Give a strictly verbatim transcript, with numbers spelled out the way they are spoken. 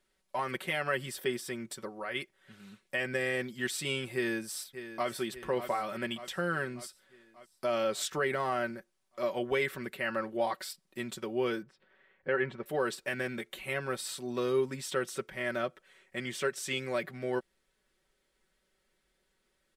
on the camera, he's facing to the right, mm-hmm. and then you're seeing his, his obviously his, his profile, obviously, and then he turns uh, straight on uh, away from the camera and walks into the woods or into the forest, and then the camera slowly starts to pan up, and you start seeing like more